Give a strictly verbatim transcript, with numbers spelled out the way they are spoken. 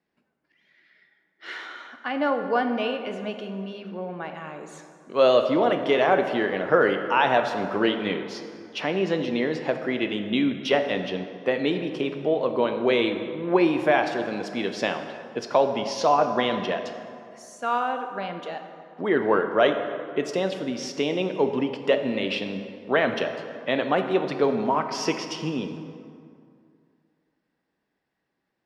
I know one Nate is making me roll my eyes. Well, if you want to get out of here in a hurry, I have some great news. Chinese engineers have created a new jet engine that may be capable of going way, way faster than the speed of sound. It's called the S O D Ramjet. S O D Ramjet. Weird word, right? It stands for the Standing Oblique Detonation Ramjet, and it might be able to go Mach sixteen.